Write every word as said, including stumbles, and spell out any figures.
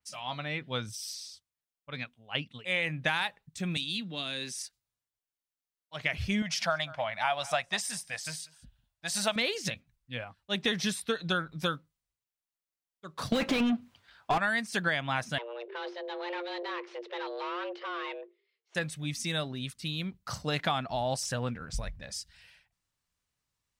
dominate was putting it lightly. And that to me was like a huge turning point. I was like, this is this is this is amazing. Yeah. Like they're just they're they're they're, they're clicking on our Instagram last night. When we posted the win over the Ducks, it's been a long time since we've seen a Leaf team click on all cylinders like this.